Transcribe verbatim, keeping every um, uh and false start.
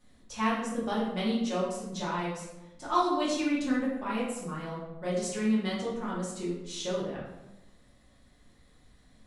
Tad was the butt of many jokes and jibes, to all of which he returned a quiet smile, registering a mental promise to show them.